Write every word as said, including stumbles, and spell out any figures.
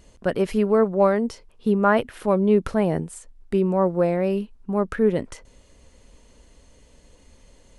But if he were warned, he might form new plans, be more wary, more prudent.